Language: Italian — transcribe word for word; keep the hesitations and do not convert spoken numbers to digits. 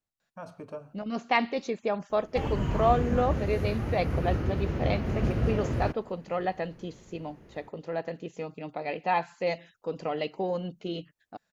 Caspita. Nonostante ci sia un forte controllo, per esempio, ecco, la, la differenza è che qui lo Stato controlla tantissimo, cioè controlla tantissimo chi non paga le tasse, controlla i conti.